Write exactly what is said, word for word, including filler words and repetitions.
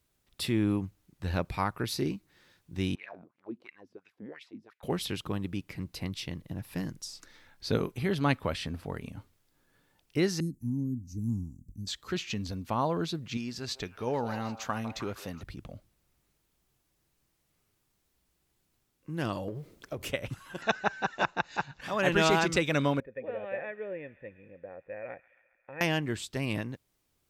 to the hypocrisy, the wickedness of the Pharisees, of course there's going to be contention and offense. So here's my question for you. Is it our job as Christians and followers of Jesus to go around trying to offend people? No. Okay. I, I appreciate know, you taking a moment to think well, about that. I really am thinking about that. I, I understand